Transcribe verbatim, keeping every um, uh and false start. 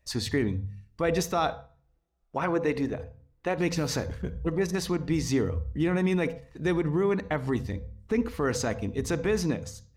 So screaming. But I just thought, why would they do that? That makes no sense. Their business would be zero. You know what I mean? Like, they would ruin everything. Think for a second. It's a business.